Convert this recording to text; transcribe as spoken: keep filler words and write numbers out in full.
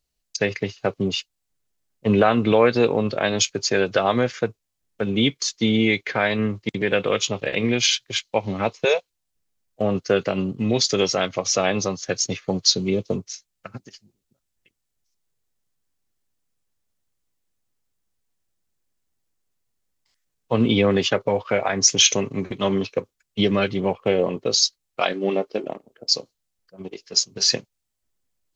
Tatsächlich hat mich in Land, Leute und eine spezielle Dame ver verliebt, die kein, die weder Deutsch noch Englisch gesprochen hatte. Und äh, dann musste das einfach sein, sonst hätte es nicht funktioniert. Und da hatte ich, von ihr und ich habe auch äh, Einzelstunden genommen, ich glaube viermal die Woche und das drei Monate lang oder so, damit ich das ein bisschen